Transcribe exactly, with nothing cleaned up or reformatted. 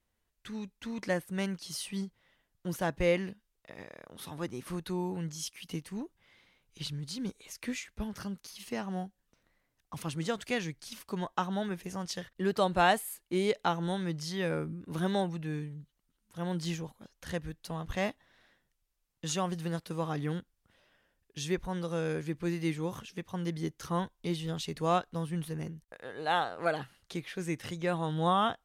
Tout, toute la semaine qui suit, on s'appelle, euh, on s'envoie des photos, on discute et tout. Et je me dis, mais est-ce que je suis pas en train de kiffer Armand ? Enfin, je me dis, en tout cas, je kiffe comment Armand me fait sentir. Le temps passe et Armand me dit, euh, vraiment au bout de vraiment dix jours, quoi, très peu de temps après, j'ai envie de venir te voir à Lyon. Je vais prendre, euh, je vais poser des jours, je vais prendre des billets de train et je viens chez toi dans une semaine. Euh, là, voilà, quelque chose est trigger en moi